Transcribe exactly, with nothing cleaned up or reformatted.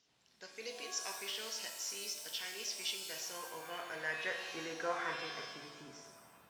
The Philippines officials had seized a Chinese fishing vessel over alleged illegal hunting activities.